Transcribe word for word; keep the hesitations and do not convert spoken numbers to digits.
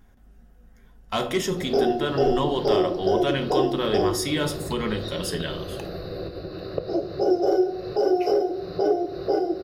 Aquellos que intentaron no votar o votar en contra de Macías fueron excarcelados.